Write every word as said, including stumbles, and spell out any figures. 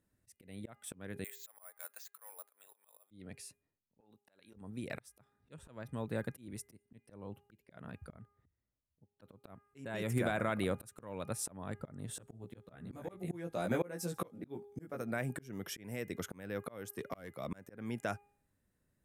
Äskeinen jakso. Mä yritän just samaan aikaan tässä scrollata, milloin me ollaan viimeksi ollut täällä ilman vierasta. Jossain vaiheessa me oltiin aika tiivisti. Nyt ei ole oltu pitkään aikaan. Mutta tota, ei tää ei ole hyvää radiota scrollata samaan aikaan, niin jos sä puhut jotain, niin mä, mä voin puhua jotain. Me voidaan itse asiassa niinku hypätä näihin kysymyksiin heti, koska meillä ei ole kauheasti aikaa. Mä en tiedä mitä